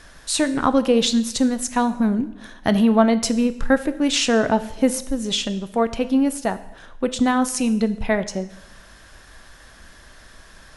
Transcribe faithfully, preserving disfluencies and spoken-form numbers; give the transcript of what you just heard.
certain obligations to Miss Calhoun, and he wanted to be perfectly sure of his position before taking a step which now seemed imperative.